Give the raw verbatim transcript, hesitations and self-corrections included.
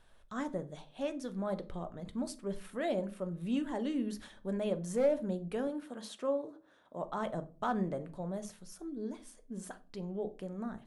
Either the heads of my department must refrain from view-halloos when they observe me going for a stroll, or I abandon commerce for some less exacting walk in life.